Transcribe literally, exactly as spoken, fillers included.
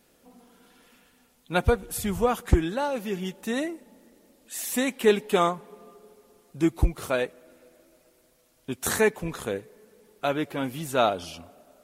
n'a pas su voir que la vérité, c'est quelqu'un de concret, de très concret, avec un visage.